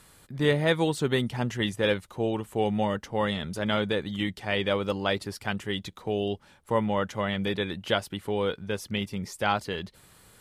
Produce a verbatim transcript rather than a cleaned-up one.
There have also been countries that have called for moratoriums. I know that the U K, they were the latest country to call for a moratorium. They did it just before this meeting started.